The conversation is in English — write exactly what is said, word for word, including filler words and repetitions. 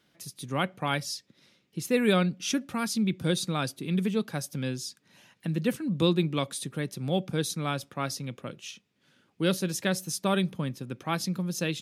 to the right price, his theory on should pricing be personalized to individual customers, and the different building blocks to create a more personalized pricing approach. We also discussed the starting point of the pricing conversation